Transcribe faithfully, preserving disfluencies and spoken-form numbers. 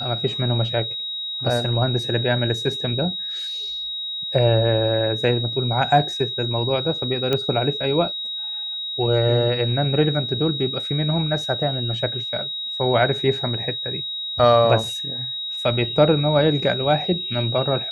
ما فيش منه مشاكل. بس حلو. المهندس اللي بيعمل السيستم ده آه زي ما تقول معاه اكسس للموضوع ده، فبيقدر يدخل عليه في اي وقت. مم. والنون ريليفنت دول بيبقى في منهم ناس هتعمل مشاكل فعلا، فهو عارف يفهم الحتة دي اه بس. اوكي. فبيضطر ان هو يلجأ لواحد من بره